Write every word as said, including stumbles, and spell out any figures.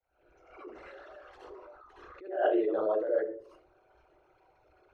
Get out of here, no, my friend.